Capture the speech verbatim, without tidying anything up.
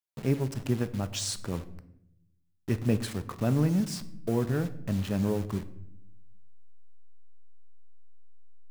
able to give it much scope. It makes for cleanliness, order, and general good.